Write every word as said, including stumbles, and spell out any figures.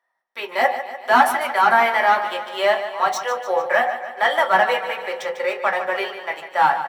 பின்னர் தாசரி நாராயணராவ் இயக்கிய மஜ்னு போன்ற நல்ல வரவேற்பை பெற்ற திரைப்படங்களில் நடித்தார்.